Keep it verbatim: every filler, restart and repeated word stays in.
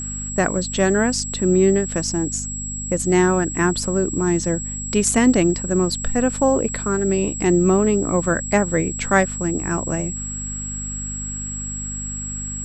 that was generous to munificence is now an absolute miser, descending to the most pitiful economy and moaning over every trifling outlay.